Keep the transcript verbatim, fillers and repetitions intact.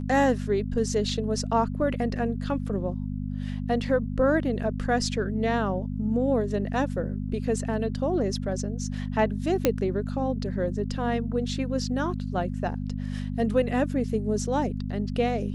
Every position was awkward and uncomfortable, and her burden oppressed her now more than ever because Anatole's presence had vividly recalled to her the time when she was not like that, and when everything was light and gay.